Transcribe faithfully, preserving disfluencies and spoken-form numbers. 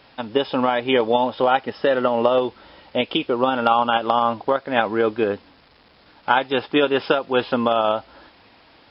This one right here won't, so I can set it on low and keep it running all night long, working out real good. I just fill this up with some uh,